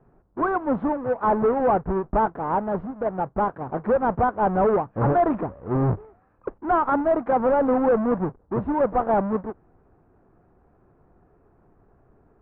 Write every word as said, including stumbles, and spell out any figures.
Huyu mzungu aliua tu paka, ana shida na paka. Akiona paka anaua. Amerika. Na Amerika afadhali uwe mtu, usiwe paka ya mtu.